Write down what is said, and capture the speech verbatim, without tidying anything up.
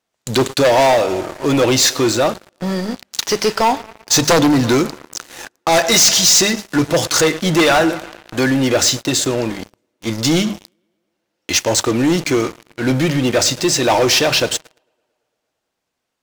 doctorat euh, honoris causa. Mmh. C'était quand? C'était en deux mille deux, a esquissé le portrait idéal de l'université selon lui. Il dit, et je pense comme lui, que le but de l'université, c'est la recherche absolue.